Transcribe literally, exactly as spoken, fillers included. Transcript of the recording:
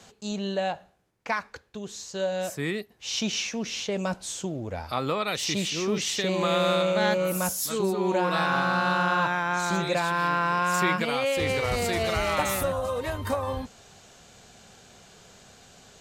Il cactus sì. Shishushe Matsura. Allora Shishushe Matsura. Matsura. Sigra. Sigra, sigra, sigra.